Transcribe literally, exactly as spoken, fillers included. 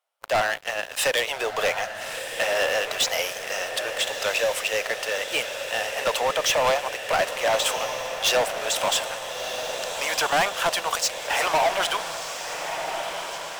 daar uh, verder in wil brengen. Uh, dus nee, uh, Truck stond daar zelfverzekerd uh, in. Uh, en dat hoort ook zo, hè, want ik pleit ook juist voor een zelfbewust wasseren. Nieuwe termijn, gaat u nog iets helemaal anders doen?